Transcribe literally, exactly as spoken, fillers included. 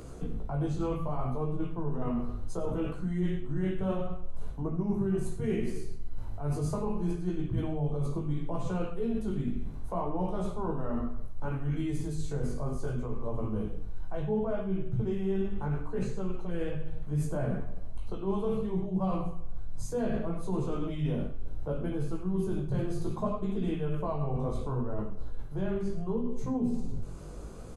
additional farms onto the program so we can create greater maneuvering space. And so some of these daily pain walkers could be ushered into the farm workers program and release the stress on central government. I hope I have been plain and crystal clear this time. So those of you who have said on social media that Minister Bruce intends to cut the Canadian Farm Workers Program, there is no truth